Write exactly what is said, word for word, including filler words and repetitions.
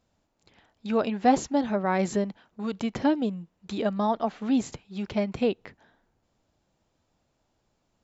Your investment horizon would determine the amount of risk you can take.